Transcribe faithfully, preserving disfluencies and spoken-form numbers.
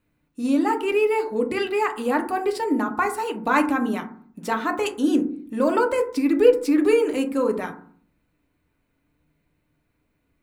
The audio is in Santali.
ᱭᱮᱞᱟᱜᱤᱨᱤ ᱨᱮ ᱦᱳᱴᱮᱞ ᱨᱮᱭᱟᱜ ᱮᱭᱟᱨ ᱠᱚᱱᱰᱤᱥᱚᱱ ᱱᱟᱯᱟᱭ ᱥᱟᱹᱦᱤᱡ ᱵᱟᱭ ᱠᱟᱹᱢᱤᱭᱟ, ᱡᱟᱦᱟᱸᱛᱮ ᱤᱧ ᱞᱚᱞᱚᱛᱮ ᱪᱤᱲᱵᱤᱲ ᱪᱤᱲᱵᱤᱲᱤᱧ ᱟᱹᱭᱠᱟᱹᱣ ᱮᱫᱟ ᱾